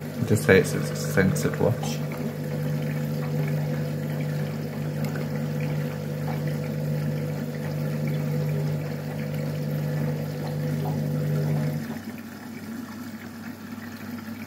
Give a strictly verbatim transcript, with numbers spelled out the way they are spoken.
Just say it's a censored watch.